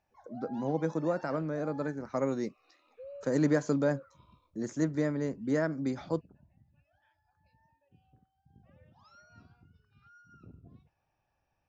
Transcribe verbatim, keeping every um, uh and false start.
ما هو بياخد وقت عبال ما يقرا درجه الحراره دي. فايه اللي بيحصل بقى؟ السليف بيعمل ايه؟ بيعمل بيحط